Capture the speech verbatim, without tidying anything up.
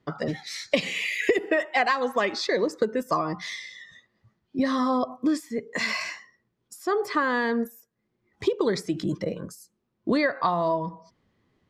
something. And I was like, sure, let's put this on. Y'all, listen, sometimes people are seeking things. We're all